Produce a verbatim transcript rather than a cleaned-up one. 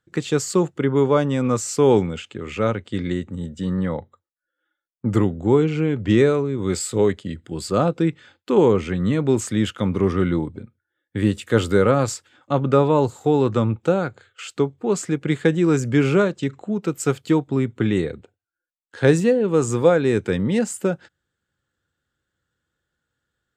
несколько часов пребывания на солнышке в жаркий летний денек. Другой же, белый, высокий и пузатый, тоже не был слишком дружелюбен. Ведь каждый раз обдавал холодом так, что после приходилось бежать и кутаться в теплый плед. Хозяева звали это место